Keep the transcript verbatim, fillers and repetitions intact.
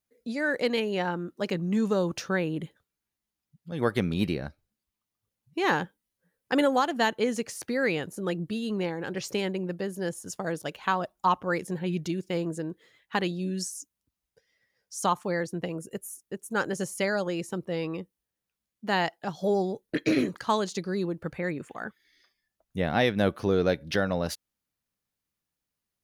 you're in a um like a nouveau trade. Well, you work in media. Yeah. I mean, a lot of that is experience and like being there and understanding the business as far as like how it operates and how you do things and how to use softwares and things. It's it's not necessarily something that a whole college degree would prepare you for. Yeah, I have no clue. Like journalists.